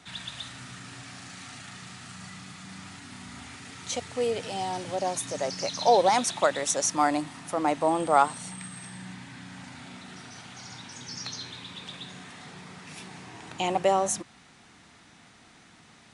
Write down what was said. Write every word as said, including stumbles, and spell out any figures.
Chickweed, and what else did I pick? Oh, lamb's quarters this morning for my bone broth. Annabelle's